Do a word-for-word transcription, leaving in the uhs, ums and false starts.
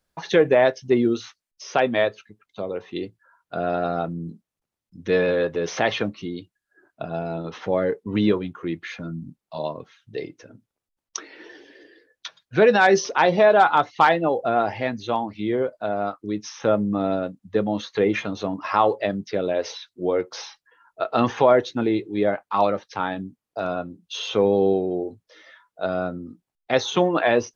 After that, they use symmetric cryptography, um, the, the session key uh, for real encryption of data. Very nice. I had a, a final uh, hands-on here uh, with some uh, demonstrations on how M T L S works. Uh, unfortunately, we are out of time. Um, so um, as soon as